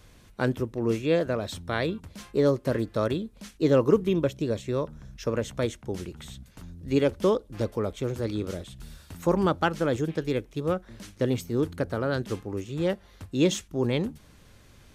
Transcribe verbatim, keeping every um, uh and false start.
Antropologia de l'espai i del territori i del grup d'investigació sobre espais públics. Director de col·leccions de llibres. Forma part de la Junta Directiva de l'Institut Català d'Antropologia i és ponent